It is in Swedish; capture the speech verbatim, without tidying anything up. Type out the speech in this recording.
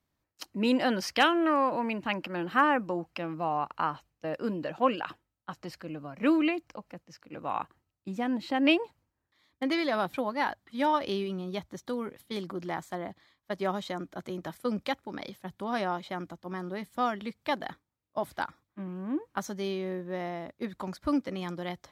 min önskan och, och min tanke med den här boken var att eh, underhålla. Att det skulle vara roligt och att det skulle vara igenkänning. Men det vill jag bara fråga. Jag är ju ingen jättestor feelgood-läsare för att jag har känt att det inte har funkat på mig. För att då har jag känt att de ändå är för lyckade ofta. Mm. Alltså det är ju, eh, utgångspunkten är ändå rätt